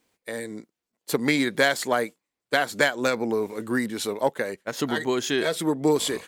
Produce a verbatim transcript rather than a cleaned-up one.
And to me, that's like, that's that level of egregious of, okay. That's super I, bullshit. That's super bullshit.